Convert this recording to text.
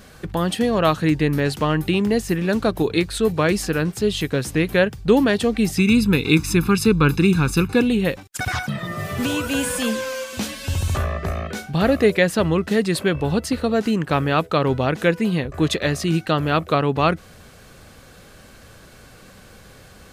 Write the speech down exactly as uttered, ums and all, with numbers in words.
पांचवें और आखिरी दिन मेजबान टीम ने श्रीलंका को एक सौ बाईस रन से शिकस्त देकर दो मैचों की सीरीज में एक सिफर से बढ़तरी हासिल कर ली है। भारत एक ऐसा मुल्क है जिसमें बहुत सी खवातीन कामयाब कारोबार करती हैं। कुछ ऐसी ही कामयाब कारोबार